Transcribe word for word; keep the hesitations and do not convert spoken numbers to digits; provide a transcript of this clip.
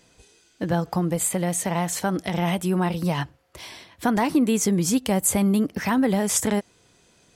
Welkom beste luisteraars van Radio Maria. Vandaag in deze muziekuitzending gaan we luisteren